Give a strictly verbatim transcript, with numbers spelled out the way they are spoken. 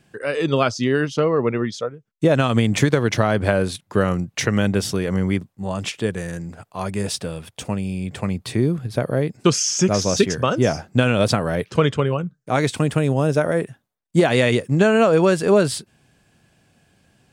in the last year or so, or whenever you started? Yeah, no, I mean, Truth Over Tribe has grown tremendously. I mean, we launched it in August of twenty twenty-two. Is that right? So six, that was last six year. months? Yeah. No, no, that's not right. twenty twenty-one? August twenty twenty-one. Is that right? Yeah, yeah, yeah. No, no, no. It was, it was.